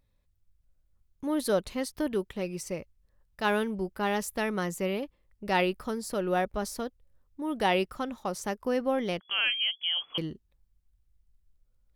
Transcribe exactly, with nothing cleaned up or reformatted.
মোৰ যথেষ্ট দুখ লাগিছে কাৰণ বোকা ৰাস্তাৰ মাজেৰে গাড়ীখন চলোৱাৰ পাছত মোৰ গাড়ীখন সঁচাকৈয়ে বৰ লেতেৰা আছিল।